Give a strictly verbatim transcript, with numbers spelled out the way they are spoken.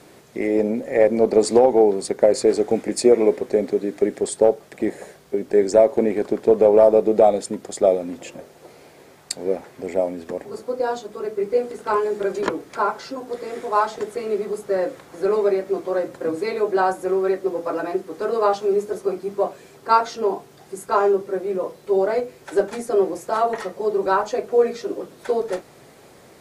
In eden od razlogov, zakaj se je zakompliciralo potem tudi pri postopkih, pri teh zakonih, je tudi to, da vlada do danes ni poslala nič ne, v državni zbor. Gospod Janša, torej pri tem fiskalnem pravilu, kakšno potem po vaši oceni, vi boste zelo verjetno torej prevzeli oblast, zelo verjetno bo parlament potrdil vašo ministrsko ekipo, kakšno fiskalno pravilo torej zapisano v ustavo, kako drugače, kolikšen odstotek